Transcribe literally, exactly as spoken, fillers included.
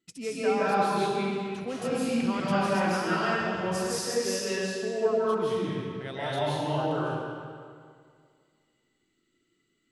sixty-eight thousand twenty, contest nine point six four two. I got lost.